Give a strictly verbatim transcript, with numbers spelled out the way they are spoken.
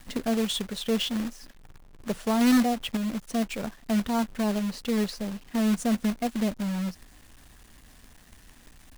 to other superstitions. The Flying Dutchman, et cetera, and talked rather mysteriously, having something evidently on his